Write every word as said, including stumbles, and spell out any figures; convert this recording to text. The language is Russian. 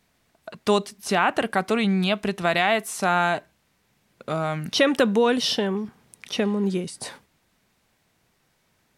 тот театр, который не притворяется... Э... чем-то большим, чем он есть.